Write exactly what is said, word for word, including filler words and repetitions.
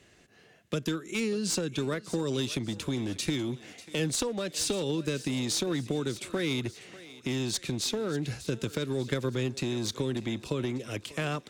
But there is a direct correlation between the two, and so much so that the Surrey Board of Trade is concerned that the federal government is going to be putting a cap